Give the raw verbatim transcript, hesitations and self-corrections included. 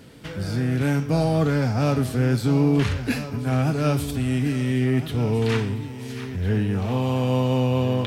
زیر بار حرف زور نرفتی تو ای ها